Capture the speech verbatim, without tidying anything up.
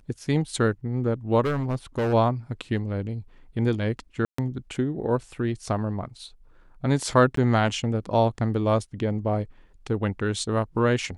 It seems certain that water must go on accumulating in the lake during the two or three summer months, and it's hard to imagine that all can be lost again by the winter's evaporation.